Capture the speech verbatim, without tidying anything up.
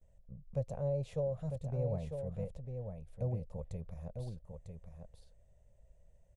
But I shall have but to be I away for a bit. To be away for a, a week or two, perhaps. A week or two, perhaps.